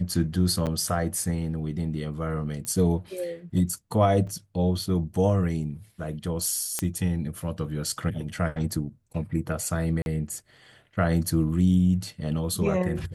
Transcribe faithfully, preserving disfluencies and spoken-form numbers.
to do some sightseeing within the environment. So yeah. it's quite also boring, like just sitting in front of your screen, trying to complete assignments, trying to read, and also yeah. attend